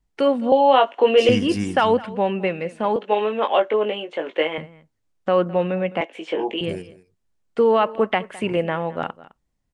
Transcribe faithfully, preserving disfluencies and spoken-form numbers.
तो वो आपको जी मिलेगी जी जी। साउथ बॉम्बे में। साउथ बॉम्बे में ऑटो नहीं चलते हैं, साउथ बॉम्बे में टैक्सी चलती है। ओके। तो आपको टैक्सी लेना होगा।